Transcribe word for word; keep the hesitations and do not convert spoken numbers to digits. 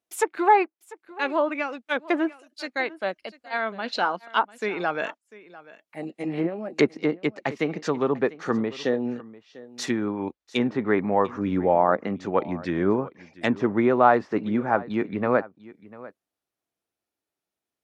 It's a great, it's a great I'm holding out the book because it's such a great book. It's there on my shelf. Absolutely love it. Absolutely love it. And and you know what? It's it, it I think it's a little bit permission to integrate more of who you are into what you do, and to realize that you have you you know what you you know what